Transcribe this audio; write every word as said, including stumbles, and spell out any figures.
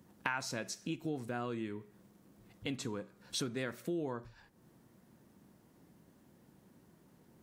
assets, equal value into it. So therefore,